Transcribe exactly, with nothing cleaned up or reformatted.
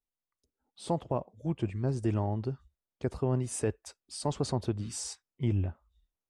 cent trois route du Mas des Landes, quatre-vingt-dix-sept, cent soixante-dix, Isles